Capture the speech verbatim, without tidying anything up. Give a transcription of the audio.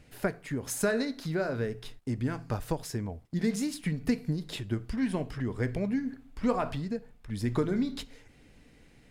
facture salée qui va avec? Eh bien, pas forcément. Il existe une technique de plus en plus répandue, plus rapide, plus économique